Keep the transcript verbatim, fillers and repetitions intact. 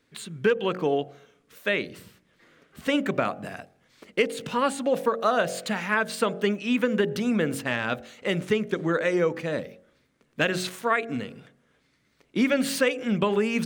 It's biblical faith. Think about that. It's possible for us to have something even the demons have and think that we're A-okay. That is frightening. Even Satan believes